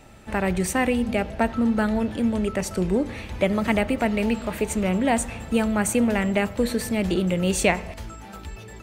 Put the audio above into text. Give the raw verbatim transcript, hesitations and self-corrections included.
Tarajusari dapat membangun imunitas tubuh dan menghadapi pandemi covid sembilan belas yang masih melanda khususnya di Indonesia.